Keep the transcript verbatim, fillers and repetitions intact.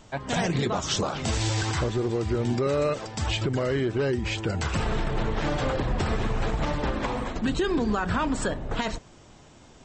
Fərqli baxışlar. Azərbaycanda ictimai rəy işlənir. Bütün bunlar hamısı həftə